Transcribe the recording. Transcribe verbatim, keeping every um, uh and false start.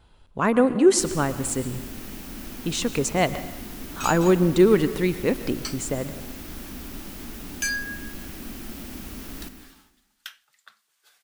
Why don't you supply the city? He shook his head. I wouldn't do it at three fifty, he said.